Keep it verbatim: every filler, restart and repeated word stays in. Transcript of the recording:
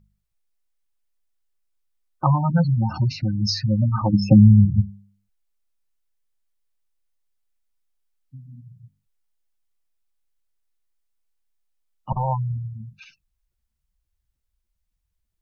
哦，那种我好喜欢吃，那个好香啊。嗯哦，